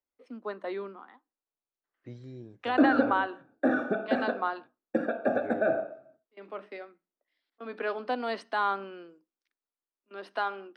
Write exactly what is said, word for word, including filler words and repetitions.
cincuenta y uno, ¿eh? Sí. Gana el mal. Gana el mal. cien por ciento. Bueno, mi pregunta no es tan... No es tan